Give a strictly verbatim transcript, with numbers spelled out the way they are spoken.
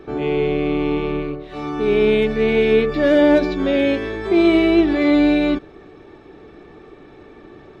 me, in it just me.